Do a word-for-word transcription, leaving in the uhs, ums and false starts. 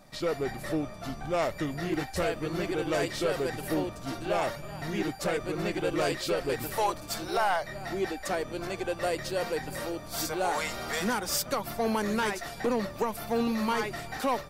Chub at the fourth of July, cause we the type of nigga that like chub at the fourth of July. We the type of nigga that like chub at the fourth of July. We the type of nigga that like chub at the fourth of July. Not a scuff on my nights, but I'm rough on the mic. Clark